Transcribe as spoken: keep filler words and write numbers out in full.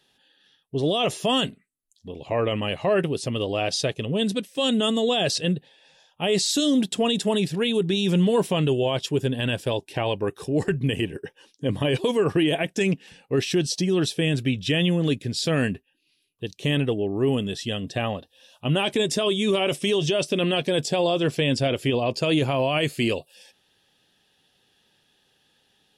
was a lot of fun. A little hard on my heart with some of the last-second wins, but fun nonetheless. And I assumed twenty twenty-three would be even more fun to watch with an N F L-caliber coordinator. Am I overreacting, or should Steelers fans be genuinely concerned that Canada will ruin this young talent? I'm not going to tell you how to feel, Justin. I'm not going to tell other fans how to feel. I'll tell you how I feel.